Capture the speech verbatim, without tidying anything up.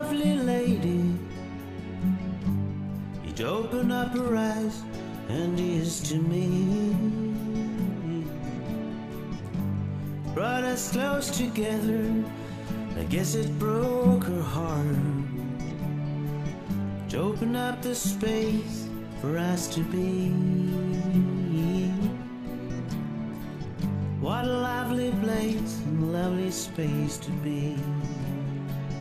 Lovely lady, he'd open up her eyes and ears to me, brought us close together. I guess it broke her heart to open up the space for us to be. What a lovely place and lovely space to be.